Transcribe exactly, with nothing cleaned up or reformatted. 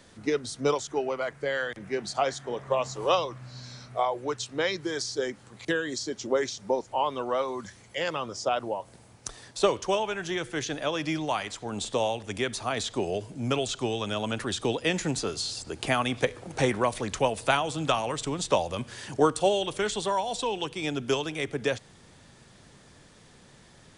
Gibbs Middle School way back there and Gibbs High School across the road, uh, which made this a precarious situation both on the road and on the sidewalk. So twelve energy efficient L E D lights were installed at the Gibbs High School, middle school, and elementary school entrances. The county pay, paid roughly twelve thousand dollars to install them. We're told officials are also looking into building a pedestrian